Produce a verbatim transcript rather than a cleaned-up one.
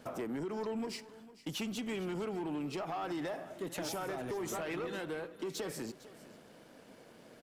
diye mühür vurulmuş. İkinci bir mühür vurulunca haliyle işaretli oy sayılıp geçersiz.